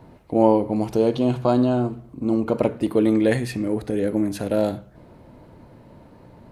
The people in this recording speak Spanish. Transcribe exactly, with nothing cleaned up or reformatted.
Como, como estoy aquí en España, nunca practico el inglés y sí me gustaría comenzar a,